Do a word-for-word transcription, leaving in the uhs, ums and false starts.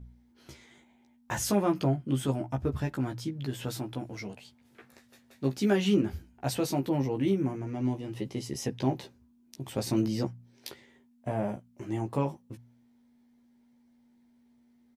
À cent vingt ans, nous serons à peu près comme un type de soixante ans aujourd'hui. Donc t'imagines, à soixante ans aujourd'hui, ma, ma maman vient de fêter ses soixante-dix, donc soixante-dix ans, euh, on est encore